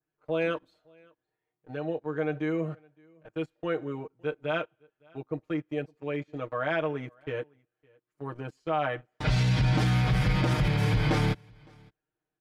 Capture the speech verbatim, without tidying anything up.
clamps. And then what we're going to do at this point, we will, th that will complete the installation of our Add-A-Leaf kit for this side.